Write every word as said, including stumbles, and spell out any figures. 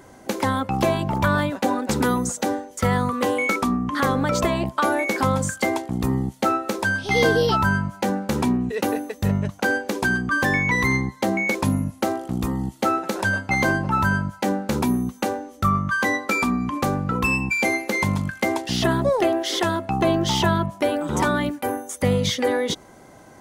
Cupcake I want most. Tell me how much they are cost. Shopping, shopping, shopping time. Stationery.